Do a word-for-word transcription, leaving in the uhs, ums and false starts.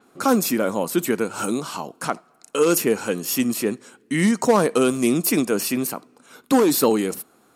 看起来是觉得很好看，而且很新鲜，愉快而宁静的欣赏。对手也